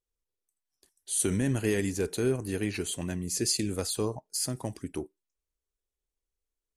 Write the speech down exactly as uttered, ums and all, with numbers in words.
Ce même réalisateur dirige son ami Cécile Vassor cinq ans plus tôt.